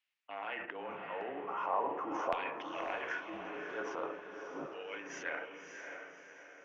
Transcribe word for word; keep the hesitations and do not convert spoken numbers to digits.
I don't know how to find life in the desert, the boy said.